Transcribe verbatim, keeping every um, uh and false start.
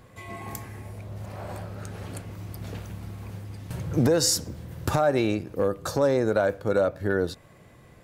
This putty or clay that I put up here is